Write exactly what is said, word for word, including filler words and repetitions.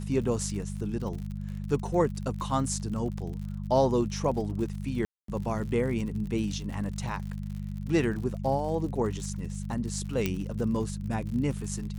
Theodosius the Little. The court of Constantinople, although troubled with fear of a barbarian invasion and attack, glittered with all the gorgeousness and display of the most magnificent